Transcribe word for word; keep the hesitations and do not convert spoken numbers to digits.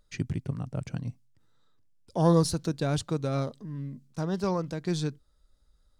či pri tom natáčaní? Ono sa to ťažko dá. Tam je to len také, že